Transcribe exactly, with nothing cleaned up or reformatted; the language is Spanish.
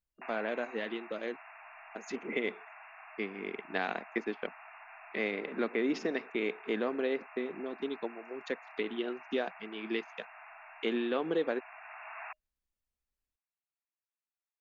palabras de aliento a él. Así que, eh, nada, qué sé yo. Eh, lo que dicen es que el hombre este no tiene como mucha experiencia en iglesia. El hombre parece